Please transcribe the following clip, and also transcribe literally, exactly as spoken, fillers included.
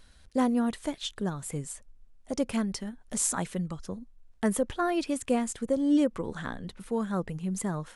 Lanyard fetched glasses, a decanter, a siphon bottle, and supplied his guest with a liberal hand before helping himself.